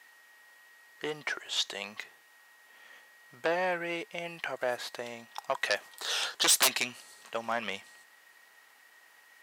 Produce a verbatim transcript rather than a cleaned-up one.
Interesting. Very interesting. Okay, just thinking. Don't mind me.